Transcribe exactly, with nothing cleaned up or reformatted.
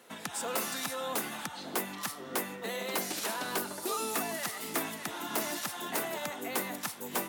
Solo tú y yo. Eh, ya. Sube. Eh, eh, eh.